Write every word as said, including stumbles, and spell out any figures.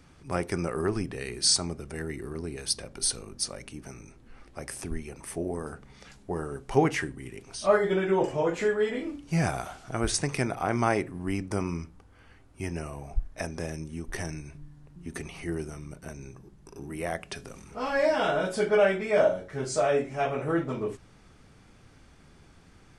like in the early days, some of the very earliest episodes, like even like three and four, were poetry readings. Oh, you're going to do a poetry reading? Yeah. I was thinking I might read them, you know, and then you can you can hear them and react to them. Oh, yeah. That's a good idea, because I haven't heard them before.